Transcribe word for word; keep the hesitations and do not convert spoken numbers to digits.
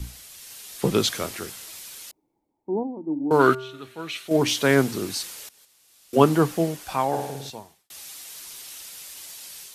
for this country. Below are the words to the first four stanzas. Wonderful, powerful song.